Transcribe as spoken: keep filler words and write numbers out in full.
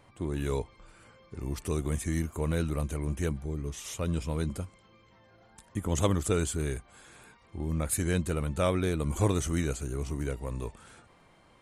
Tuve yo el gusto de coincidir con él durante algún tiempo, en los años noventa. Y como saben ustedes, eh, un accidente lamentable, lo mejor de su vida, se llevó su vida cuando